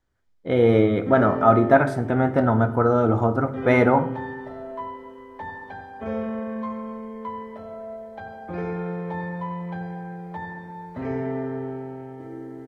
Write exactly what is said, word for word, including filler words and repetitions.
Eh, bueno, ahorita recientemente no me acuerdo de los otros, pero